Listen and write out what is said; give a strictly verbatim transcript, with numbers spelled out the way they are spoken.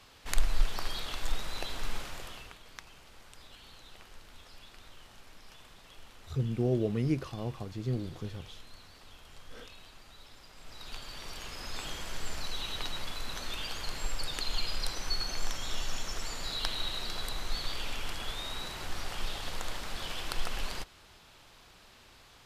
很多，我们一考要考接近五个小时。